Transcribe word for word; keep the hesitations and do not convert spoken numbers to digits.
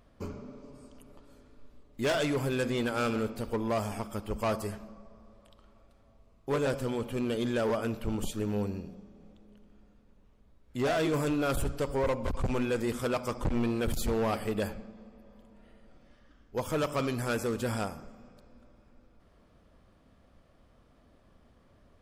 يا أيها الذين آمنوا اتقوا الله حق تقاته ولا تموتن إلا وأنتم مسلمون. يا أيها الناس اتقوا ربكم الذي خلقكم من نفس واحدة وخلق منها زوجها